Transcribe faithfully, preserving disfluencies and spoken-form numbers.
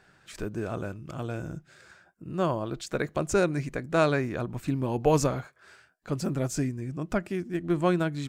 wtedy, ale, ale, no, ale czterech pancernych i tak dalej, albo filmy o obozach koncentracyjnych. No takie jakby wojna gdzieś